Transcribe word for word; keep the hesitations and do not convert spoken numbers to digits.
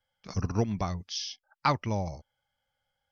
Rombouts, Outlaw.